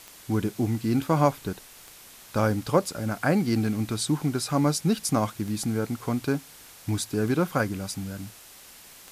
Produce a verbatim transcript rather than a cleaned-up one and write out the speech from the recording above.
wurde umgehend verhaftet. Da ihm trotz einer eingehenden Untersuchung des Hammers nichts nachgewiesen werden konnte, musste er wieder freigelassen werden.